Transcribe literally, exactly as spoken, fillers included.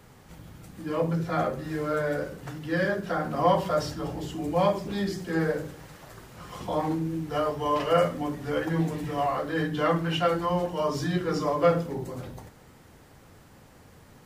یا به تعبیر دیگه تنها فصل خصومات نیست که خان در واقع مدعی و مدعی علیه جمع بشن و قاضی قضاوت بکنه.